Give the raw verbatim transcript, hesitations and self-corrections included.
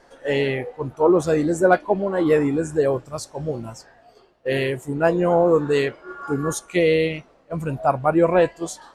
eh, con todos los ediles de la comuna y ediles de otras comunas. Eh, fue un año donde tuvimos que enfrentar varios retos